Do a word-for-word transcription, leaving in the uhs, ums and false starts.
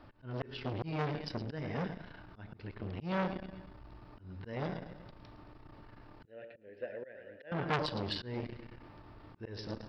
and it looks from here to there. I can click on here and there. Then I can move that around. Down the bottom you see there's a